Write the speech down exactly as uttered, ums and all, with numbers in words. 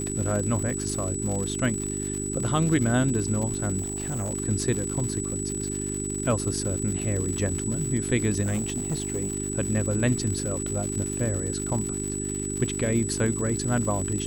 that I had not exercised more restraint, but the hungry man does not and cannot consider consequences, else a certain hairy gentleman who figures in ancient history had never lent himself to that nefarious compact, which gave so great an advantage